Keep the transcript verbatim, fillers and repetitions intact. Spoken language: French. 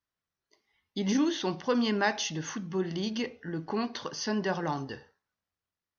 Il joue son premier match de Football League le contre Sunderland.